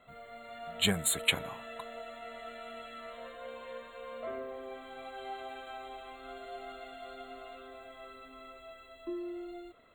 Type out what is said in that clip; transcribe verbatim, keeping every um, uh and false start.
جنس کلاغ.